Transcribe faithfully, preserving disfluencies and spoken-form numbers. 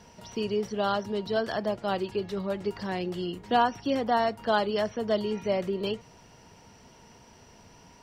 Series राज में जल्द अदाकारी के जौहर दिखाएंगी। राज की हिदायतकारी असद अली जैदी ने